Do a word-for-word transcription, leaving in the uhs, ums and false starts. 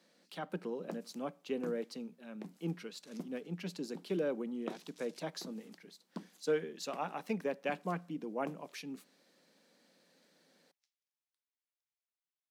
capital and it's not generating um, interest. And, you know, interest is a killer when you have to pay tax on the interest. So so I, I think that that might be the one option